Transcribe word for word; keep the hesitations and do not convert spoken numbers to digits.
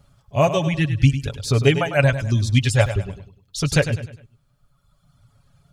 Although we did beat them, so they might not have to lose. We just have to win. So technically.